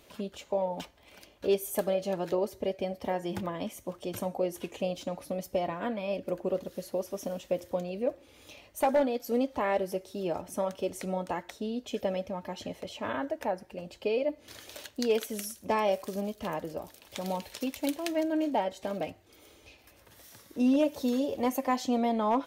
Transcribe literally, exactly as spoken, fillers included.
kit com esse sabonete de erva doce. Pretendo trazer mais, porque são coisas que o cliente não costuma esperar, né? Ele procura outra pessoa se você não estiver disponível. Sabonetes unitários aqui, ó, são aqueles de montar kit, também tem uma caixinha fechada, caso o cliente queira. E esses da Ecos unitários, ó, que eu monto kit ou então vendo unidade também. E aqui, nessa caixinha menor,